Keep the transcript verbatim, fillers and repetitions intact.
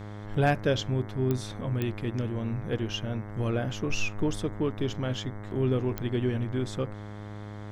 látásmódhoz, amelyik egy nagyon erősen vallásos korszak volt, és másik oldalról pedig egy olyan időszak,